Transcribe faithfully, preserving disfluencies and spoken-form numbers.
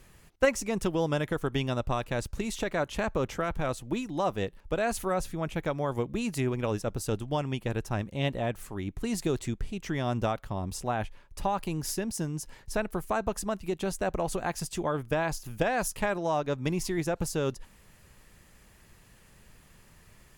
Thanks again to Will Menaker for being on the podcast. Please check out Chapo Trap House. We love it. But as for us, if you want to check out more of what we do and get all these episodes one week at a time and ad-free, please go to patreon.com slash Talking Simpsons. Sign up for five bucks a month. You get just that, but also access to our vast, vast catalog of miniseries episodes.